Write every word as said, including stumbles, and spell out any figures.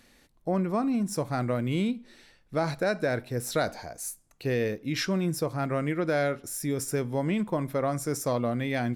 عنوان این سخنرانی وحدت در کثرت هست که ایشون این سخنرانی رو در سی و سومین کنفرانس سالانه